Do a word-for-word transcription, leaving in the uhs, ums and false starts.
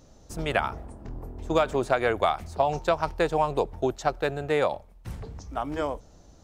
습니다. 추가 조사 결과 성적 학대 정황도 포착됐는데요. 남녀